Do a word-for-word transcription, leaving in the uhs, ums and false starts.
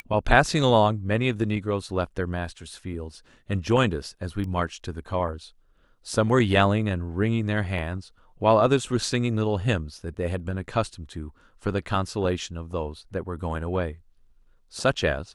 While passing along, many of the Negroes left their masters' fields and joined us as we marched to the cars. Some were yelling and wringing their hands, while others were singing little hymns that they had been accustomed to for the consolation of those that were going away, such as,